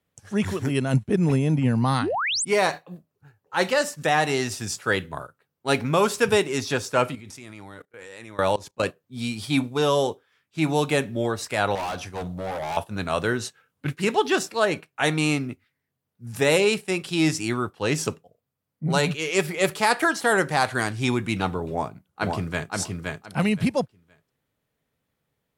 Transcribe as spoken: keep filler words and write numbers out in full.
frequently and unbiddenly into your mind. Yeah, I guess that is his trademark. Like most of it is just stuff you can see anywhere anywhere else, but he, he will he will get more scatological more often than others. But people just like, I mean, they think he is irreplaceable. Like if if Cat Turd started Patreon, he would be number one. I'm one. convinced. I'm convinced. I'm I mean, convinced. people